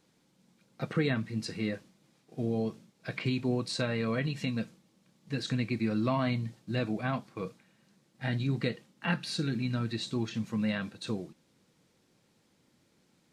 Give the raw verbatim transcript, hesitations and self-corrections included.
a preamp into here, or a keyboard, say, or anything that that's going to give you a line level output, and you'll get absolutely no distortion from the amp at all.